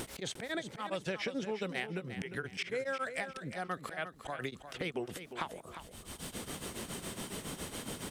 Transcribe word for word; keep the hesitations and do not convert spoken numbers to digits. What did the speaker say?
Hispanic politicians will demand a bigger share at the Democrat Party table of power.